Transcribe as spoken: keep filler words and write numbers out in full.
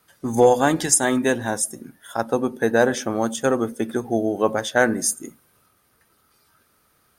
واقعاً که سنگدل هستین. خطاب پدر شما چرا به فکر حقوق بشر نیستی؟